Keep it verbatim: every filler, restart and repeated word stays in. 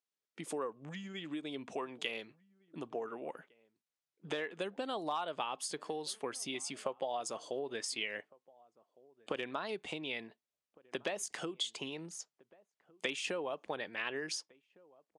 before a really, really important game in the border war. There there have been a lot of obstacles for C S U football as a whole this year, but in my opinion, the best coached teams, they show up when it matters,